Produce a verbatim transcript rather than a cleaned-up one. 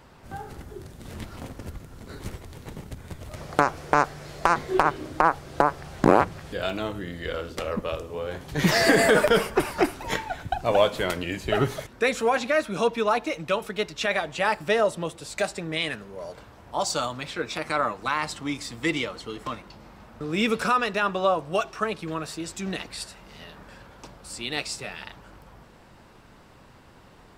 Yeah, I know who you guys are, by the way. I watch you on YouTube. Thanks for watching, guys. We hope you liked it, and don't forget to check out Jack Vale's Most Disgusting Man in the World. Also, make sure to check out our last week's video. It's really funny. Leave a comment down below of what prank you want to see us do next. And we'll see you next time.